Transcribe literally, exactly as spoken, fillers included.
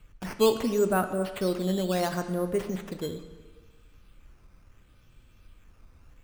I spoke to you about those children in a way I had no business to do.